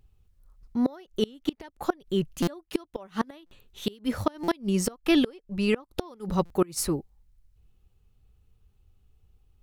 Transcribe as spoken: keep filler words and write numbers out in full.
মই এই কিতাপখন এতিয়াও কিয় পঢ়া নাই সেই বিষয়ে মই নিজকে লৈ বিৰক্ত অনুভৱ কৰিছোঁ।